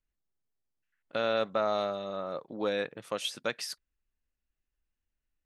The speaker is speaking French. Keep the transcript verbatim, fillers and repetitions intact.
Euh, bah ouais, enfin je sais pas qu'est-ce